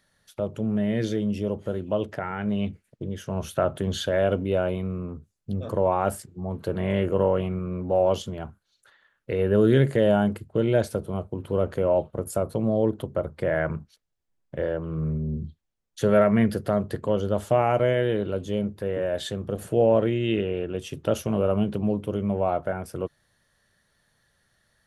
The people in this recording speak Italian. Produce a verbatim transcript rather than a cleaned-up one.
stato un mese in giro per i Balcani, quindi sono stato in Serbia, in, in Croazia, in Montenegro, in Bosnia. E devo dire che anche quella è stata una cultura che ho apprezzato molto perché ehm, c'è veramente tante cose da fare, la gente è sempre fuori e le città sono veramente molto rinnovate, anzi lo